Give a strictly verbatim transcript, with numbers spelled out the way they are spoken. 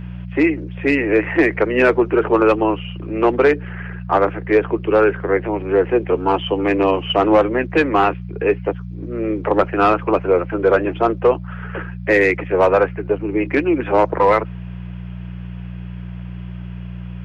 Sí, sí, eh, Camiño da Cultura es como le damos nombre a las actividades culturales que realizamos desde el centro, más o menos anualmente, más estas mm, relacionadas con la celebración del Año Santo, eh, que se va a dar este dos mil veintiuno y que se va a aprobar